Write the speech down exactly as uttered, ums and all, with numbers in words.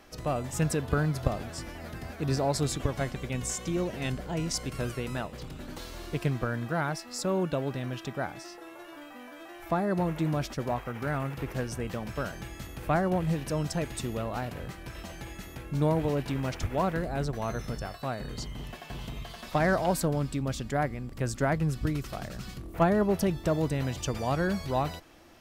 bugs since it burns bugs. It is also super effective against steel and ice because they melt. It can burn grass, so double damage to grass. Fire won't do much to rock or ground because they don't burn. Fire won't hit its own type too well either. Nor will it do much to water, as water puts out fires. Fire also won't do much to dragon because dragons breathe fire. Fire will take double damage to water, rock,